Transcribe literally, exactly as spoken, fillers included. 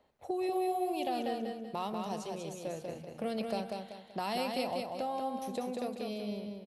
포용이라는 마음가짐이 있어야 돼. 그러니까 나에게 어떤 부정적인